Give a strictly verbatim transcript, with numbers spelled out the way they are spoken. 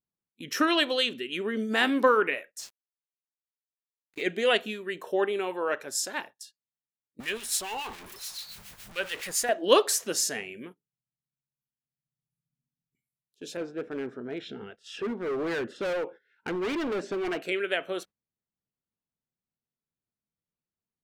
You truly believed it. You remembered it. It'd be like you recording over a cassette. New songs. But the cassette looks the same. Just has different information on it. Super weird. So I'm reading this, and when I came to that post,